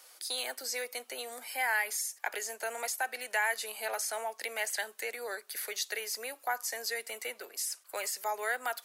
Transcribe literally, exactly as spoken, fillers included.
quinhentos e oitenta e um reais, apresentando uma estabilidade em relação ao trimestre anterior, que foi de três mil quatrocentos e oitenta e dois. Com esse valor, Mato